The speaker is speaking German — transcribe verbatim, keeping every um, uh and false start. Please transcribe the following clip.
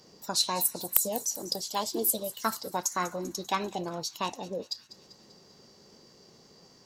Verschleiß reduziert und durch gleichmäßige Kraftübertragung die Ganggenauigkeit erhöht.